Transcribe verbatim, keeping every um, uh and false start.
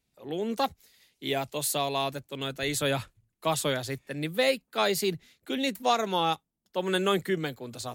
lunta ja tuossa ollaan otettu noita isoja kasoja sitten, niin veikkaisin, kyllä niitä varmaan tuommoinen noin kymmenkunta